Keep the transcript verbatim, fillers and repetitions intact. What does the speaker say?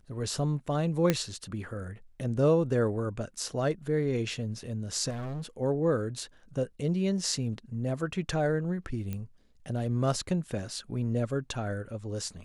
There were some fine voices to be heard, and though there were but slight variations in the sounds or words, the Indians seemed never to tire in repeating, and I must confess we never tired of listening.